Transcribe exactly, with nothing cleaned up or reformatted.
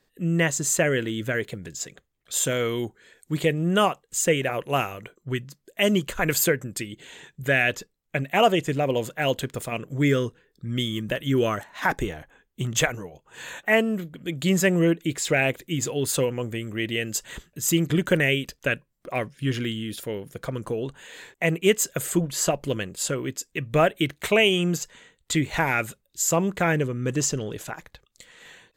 necessarily very convincing. So we cannot say it out loud with any kind of certainty that an elevated level of L-tryptophan will mean that you are happier in general. And ginseng root extract is also among the ingredients. Zinc gluconate that are usually used for the common cold. And it's a food supplement. So it's, but it claims to have some kind of a medicinal effect.